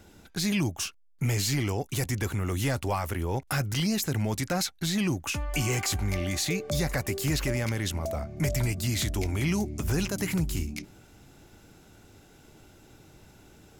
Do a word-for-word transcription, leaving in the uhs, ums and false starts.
Zilux. Με ζήλο για την τεχνολογία του αύριο, αντλίες θερμότητας Zilux. Η έξυπνη λύση για κατοικίες και διαμερίσματα. Με την εγγύηση του ομίλου Δέλτα Τεχνική.